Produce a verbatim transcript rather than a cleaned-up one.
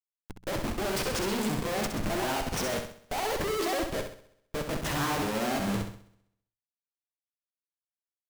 Well, it's such an easy place to come out and say, oh, who's open? But the tide will end.